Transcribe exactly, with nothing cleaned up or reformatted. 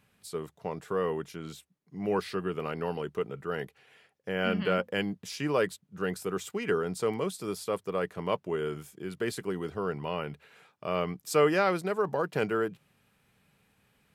of Cointreau, which is more sugar than I normally put in a drink. And mm-hmm. uh, and she likes drinks that are sweeter. And so most of the stuff that I come up with is basically with her in mind. Um, so, yeah, I was never a bartender. It,